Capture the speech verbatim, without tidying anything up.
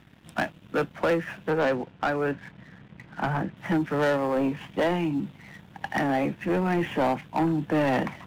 I, the place that I, I was uh, temporarily staying, and I threw myself on the bed